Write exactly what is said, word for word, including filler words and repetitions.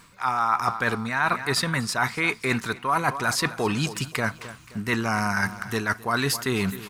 a, a permear ese mensaje entre toda la clase política de la, de la cual este,